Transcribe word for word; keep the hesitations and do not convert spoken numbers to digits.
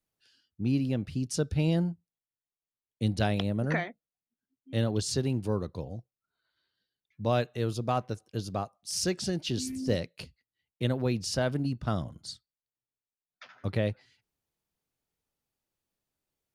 medium pizza pan in diameter. Okay. And it was sitting vertical, but it was about the, it was about six inches thick and it weighed seventy pounds. Okay.